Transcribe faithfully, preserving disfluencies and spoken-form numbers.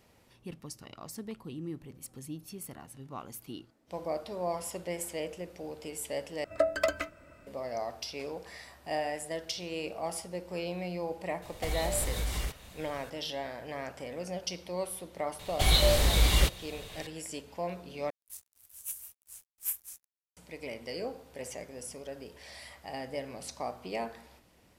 jer postoje osobe koje imaju predispozicije za razvoj bolesti. Pogotovo osobe svetle puti, svetle boje očiju, znači osobe koje imaju preko pedeset mladeža na telu, znači to su prosto osobe sa visokim rizikom i oni se pregledaju, pre svega da se uradi dermoskopija,